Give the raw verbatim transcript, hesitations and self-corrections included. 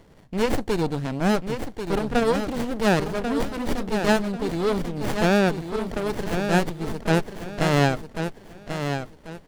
Nesse período remoto, Nesse período foram para outros lugares. Alguns foram trabalhar no interior do estado, foram para outra cidade visitar é, é,